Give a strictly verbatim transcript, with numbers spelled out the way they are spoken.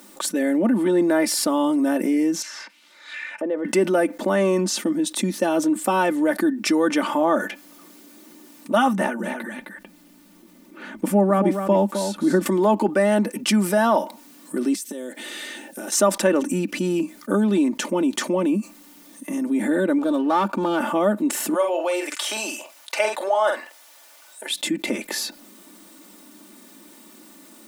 there, and what a really nice song that is. I Never Did Like Planes from his two thousand five record Georgia Hard. Love that record. record. Before Robbie, Before Robbie Fulks, Fulks, we heard from local band Juvel, released their uh, self-titled E P early in twenty twenty, and we heard I'm Gonna Lock My Heart and Throw Away the Key. Take one. There's two takes.